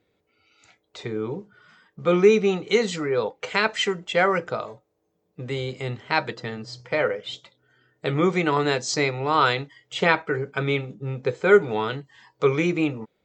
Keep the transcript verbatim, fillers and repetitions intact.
Two, believing Israel captured Jericho, the inhabitants perished. And moving on that same line, chapter, I mean, the third one, believing